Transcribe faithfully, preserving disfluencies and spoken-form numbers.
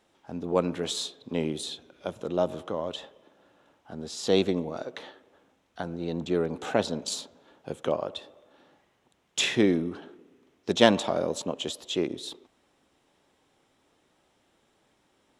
and the wondrous news of the love of God and the saving work and the enduring presence of God to the Gentiles, not just the Jews.